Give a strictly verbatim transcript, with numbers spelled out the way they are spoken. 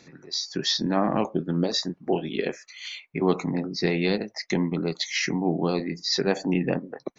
telles tussna akked Mass Buḍyaf, iwakken Lezzayer ad tkemmel ad tekcem ugar deg tesraft n yidammen.